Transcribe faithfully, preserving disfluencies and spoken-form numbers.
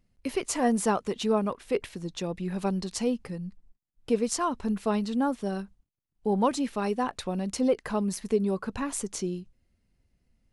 If it turns out that you are not fit for the job you have undertaken, give it up and find another, or modify that one until it comes within your capacity.